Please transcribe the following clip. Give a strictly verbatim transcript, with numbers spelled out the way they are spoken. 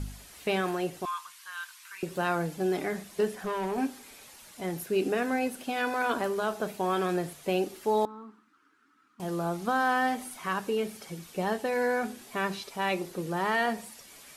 family font with the pretty flowers in there. This home and Sweet Memories camera. I love the font on this. Thankful. I llove us. Happiest together. Hashtag blessed.